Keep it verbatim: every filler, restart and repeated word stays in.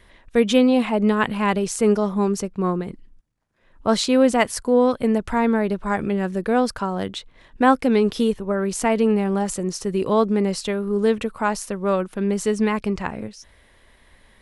Virginia had not had a single homesick moment. While she was at school in the primary department of the girls' college, Malcolm and Keith were reciting their lessons to the old minister who lived across the road from Missus McIntyre's.